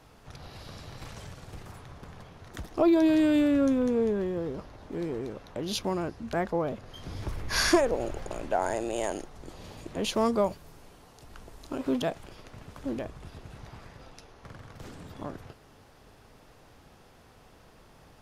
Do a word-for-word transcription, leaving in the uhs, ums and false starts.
Oh, yo, yo, yo, yo, yo, yo, yo, yo, yo, yo, yo, yo. I just want to back away. I don't want to die, man. I just want to go. Like, who's that? Who's that? Alright.